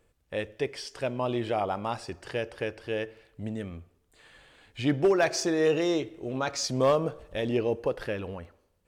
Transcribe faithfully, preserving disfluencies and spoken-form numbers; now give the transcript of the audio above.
est extrêmement légère. La masse est très, très, très minime. J'ai beau l'accélérer au maximum, elle n'ira pas très loin.